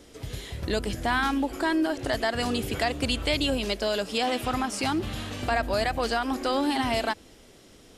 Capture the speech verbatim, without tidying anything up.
Lo que están buscando es tratar de unificar criterios y metodologías de formación para poder apoyarnos todos en las herramientas